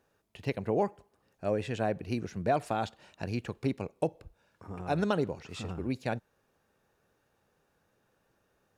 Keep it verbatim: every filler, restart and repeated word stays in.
to take him to work. Oh, he says, I, but he was from Belfast and he took people up uh, on the minibus. He says, uh, but we can't.